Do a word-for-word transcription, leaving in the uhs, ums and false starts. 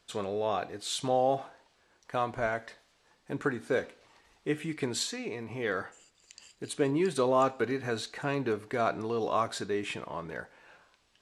this one a lot. It's small, compact, and pretty thick. If you can see in here, it's been used a lot, but it has kind of gotten a little oxidation on there.